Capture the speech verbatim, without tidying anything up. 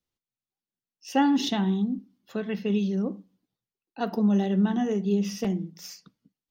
Sunshine fue referido a como la hermana de diez Cents.